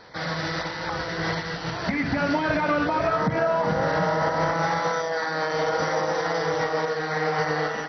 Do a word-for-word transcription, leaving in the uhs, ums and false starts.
Cristian Muérgano, el más rápido.